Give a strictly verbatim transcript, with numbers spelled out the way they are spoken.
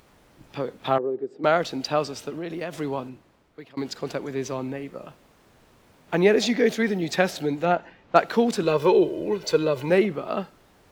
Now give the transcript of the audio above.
The parable of the Good Samaritan tells us that really everyone we come into contact with is our neighbour. And yet as you go through the New Testament, that, that call to love all, to love neighbour,